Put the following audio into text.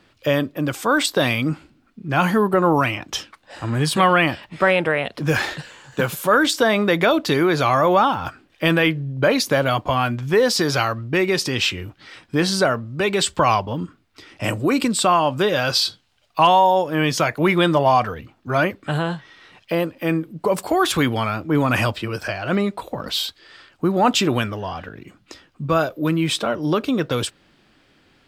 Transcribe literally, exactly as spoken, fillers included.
And and the first thing, now here we're going to rant. I mean, this is my rant. Brand rant. The, the first thing they go to is R O I. And they base that upon, this is our biggest issue. This is our biggest problem. And we can solve this all, and it's like we win the lottery, right? Uh-huh. And and of course we want to we want to help you with that. I mean, of course. We want you to win the lottery. But when you start looking at those